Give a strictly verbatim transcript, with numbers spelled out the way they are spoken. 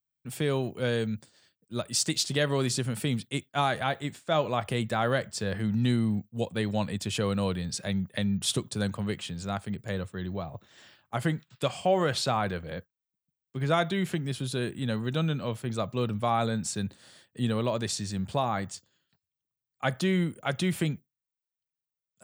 feel um, like stitched together all these different themes. It I, I it felt like a director who knew what they wanted to show an audience and and stuck to them convictions, and I think it paid off really well. I think the horror side of it, because I do think this was a you know redundant of things like blood and violence, and you know a lot of this is implied. I do I do think